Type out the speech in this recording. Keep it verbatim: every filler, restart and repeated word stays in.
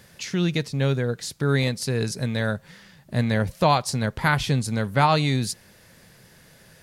truly get to know their experiences and their and their thoughts and their passions and their values.